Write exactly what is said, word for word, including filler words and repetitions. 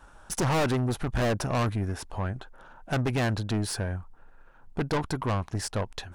Mister Harding was prepared to argue this point, and began to do so, but Doctor Grantly stopped him.